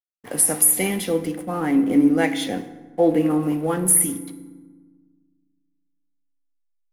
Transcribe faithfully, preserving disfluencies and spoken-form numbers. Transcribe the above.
a substantial decline in election, holding only one seat.